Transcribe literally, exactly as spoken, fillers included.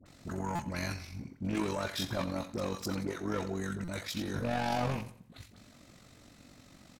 world, man. New election coming up, though. It's going to get real weird next year. Yeah.